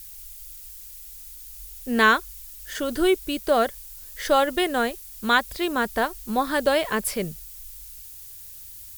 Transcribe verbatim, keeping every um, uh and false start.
না, শুধুই পিতর, সর্বে নয়, মাতৃমাতা মহাদয় আছেন।